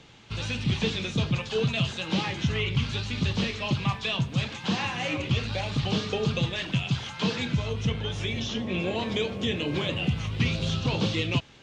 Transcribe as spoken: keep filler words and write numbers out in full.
The sister position is up in a full Nelson. Ride, trade, use a seat to take off my belt. When I inbound, boom, boom, Belinda. forty-four triple Z, shooting warm milk in the winter. Deep stroking.